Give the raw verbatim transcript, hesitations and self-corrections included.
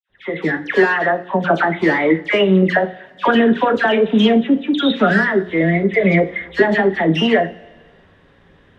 claras, con capacidades técnicas, con el fortalecimiento institucional que deben tener las alcaldías